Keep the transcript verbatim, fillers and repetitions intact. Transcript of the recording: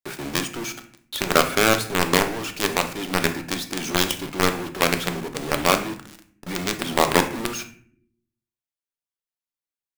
διευθυντής τους, συγγραφέας, θεολόγος και βαθύς μελετητής της ζωής και του έργου του Αλέξανδρου Παπαδιαμάντη, Δημήτρης Μαυρόπουλος,